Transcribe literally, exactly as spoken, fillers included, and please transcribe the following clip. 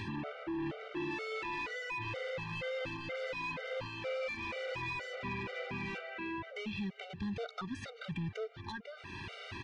අවසන් කටයුතු අද